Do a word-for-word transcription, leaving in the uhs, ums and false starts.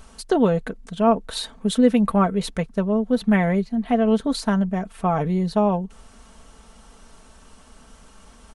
to work at the docks, was living quite respectable, was married and had a little son about five years old.